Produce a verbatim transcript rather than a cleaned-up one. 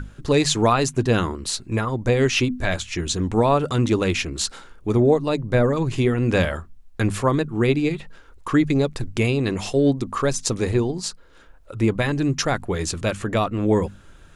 Place rise the downs, now bare sheep pastures and broad undulations, with a wart-like barrow here and there, and from it radiate, creeping up to gain and hold the crests of the hills, the abandoned trackways of that forgotten world.